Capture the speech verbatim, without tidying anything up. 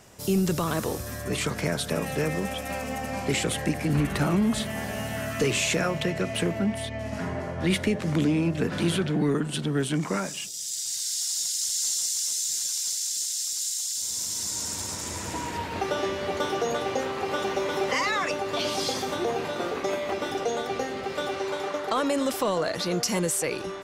In the Bible, they shall cast out devils, they shall speak in new tongues, they shall take up serpents. These people believe that these are the words of the risen Christ. I'm in La Follette in Tennessee.